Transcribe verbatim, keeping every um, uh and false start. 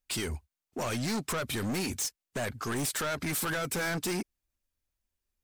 Q. While you prep your meats, that grease trap you forgot to empty